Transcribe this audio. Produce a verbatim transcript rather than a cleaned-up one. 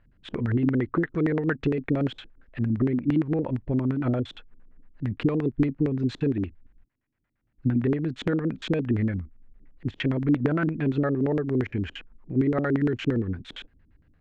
so he may quickly overtake us and bring evil upon us and kill the people of the city. Then David's servant said to him, It shall be done as our Lord wishes. We are your servants.